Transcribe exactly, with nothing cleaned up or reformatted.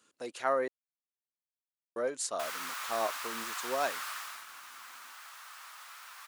they carry it roadside and the cart brings it away.